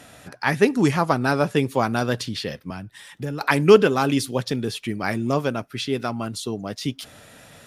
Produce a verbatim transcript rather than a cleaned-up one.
I think we have another thing for another t-shirt, man. The, I know Delali is watching the stream. I love and appreciate that man so much. He